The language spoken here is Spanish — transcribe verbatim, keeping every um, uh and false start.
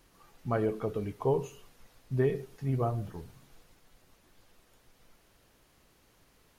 Mayor Católicos de Trivandrum.